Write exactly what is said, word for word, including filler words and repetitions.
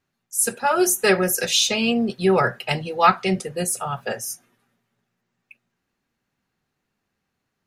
Suppose there was a Shane York and he walked into this office.